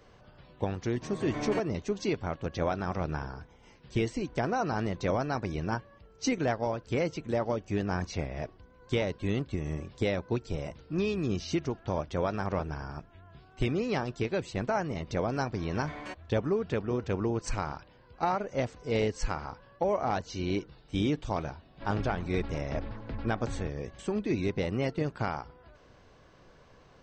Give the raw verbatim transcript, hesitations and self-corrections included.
공주 추수 주반에 죽지 발도 제와 나로나 계시 장나나네 제와 나바이나 직래고 계직래고 주나체 계든든 계고계 니니 시죽토 제와 나로나 대민양 계급 현다네 제와 나바이나 w w w dot r f a dot org 第托了昂张粤北那不是松对粤北那段卡